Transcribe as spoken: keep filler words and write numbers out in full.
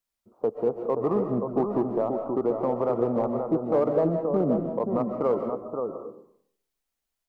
Przecież odróżnić uczucia, które są wrażeniami czysto organicznymi, od nastroju.